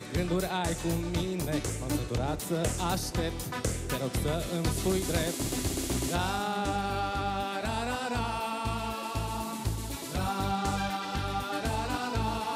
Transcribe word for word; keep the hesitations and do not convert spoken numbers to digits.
Gânduri ai cu mine, m-am săturat să aștept. Te rog să îmi spui drept. Da, ra, ra, ra.